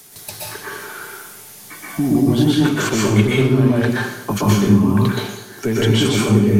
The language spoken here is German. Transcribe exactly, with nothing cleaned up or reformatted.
Musik von Gegebenheit auf dem Markt, welches von